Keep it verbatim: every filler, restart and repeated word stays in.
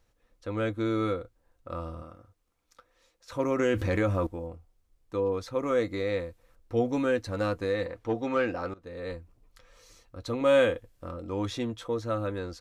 정말 그 어, 서로를 배려하고 또 서로에게 복음을 전하되 복음을 나누되 정말 노심초사하면서